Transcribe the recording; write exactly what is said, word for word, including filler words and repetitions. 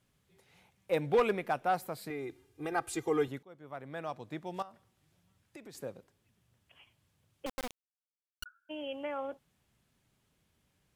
Εμπόλεμη κατάσταση με ένα ψυχολογικό επιβαρημένο αποτύπωμα. Τι πιστεύετε? Είναι ότι